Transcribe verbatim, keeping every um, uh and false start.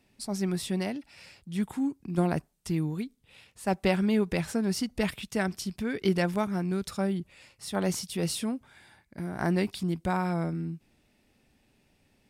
sens émotionnel. Du coup, dans la théorie, ça permet aux personnes aussi de percuter un petit peu et d'avoir un autre œil sur la situation, euh, un œil qui n'est pas... Euh,